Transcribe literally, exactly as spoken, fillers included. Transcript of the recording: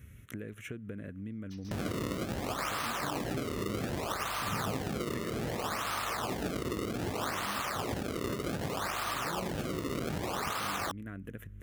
تلاقي في شويه بني ادمين ملمومين مين عندنا في